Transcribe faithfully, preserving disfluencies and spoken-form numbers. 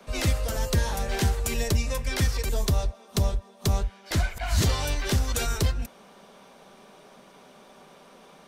directo a la cara y le digo que me siento hot, hot, hot. Soy dura.